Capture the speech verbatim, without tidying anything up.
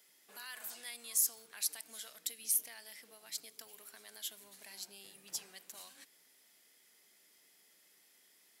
Barwne, nie są aż tak może oczywiste, ale chyba właśnie to uruchamia naszą wyobraźnię i widzimy to